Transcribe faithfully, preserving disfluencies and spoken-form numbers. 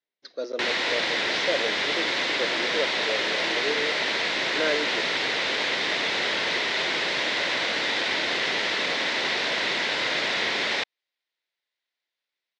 bitwaza amagambo gusa bagire icyo bavuga bakabanira muri nabi gusa.